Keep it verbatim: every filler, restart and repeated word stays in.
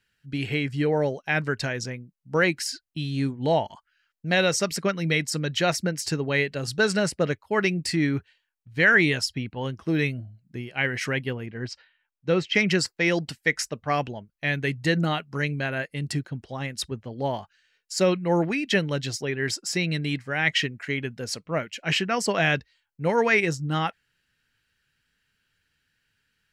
behavioral advertising breaks E U law. Meta subsequently made some adjustments to the way it does business, but according to various people, including the Irish regulators, those changes failed to fix the problem, and they did not bring Meta into compliance with the law. So Norwegian legislators, seeing a need for action, created this approach. I should also add, Norway is not